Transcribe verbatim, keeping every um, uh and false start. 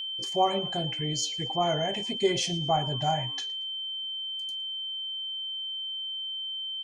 foreign countries require ratification by the Diet.